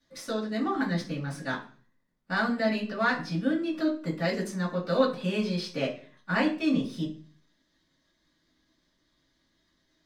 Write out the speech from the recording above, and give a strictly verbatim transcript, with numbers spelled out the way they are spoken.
エピソードでも話していますが、バウンダリーとは自分にとって大切なことを提示して相手に引っ